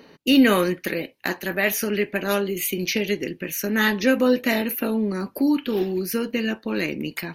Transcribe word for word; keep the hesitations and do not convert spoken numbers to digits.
Inoltre, attraverso le parole sincere del personaggio, Voltaire fa un acuto uso della polemica.